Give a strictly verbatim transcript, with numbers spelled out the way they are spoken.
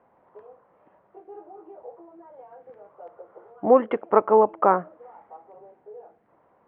мультик про колобка